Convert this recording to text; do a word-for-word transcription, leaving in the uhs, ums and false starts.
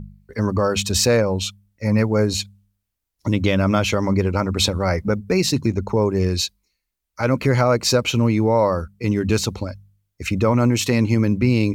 in regards to sales. And it was, and again, I'm not sure I'm going to get it one hundred percent right, but basically the quote is, I don't care how exceptional you are in your discipline. If you don't understand human beings,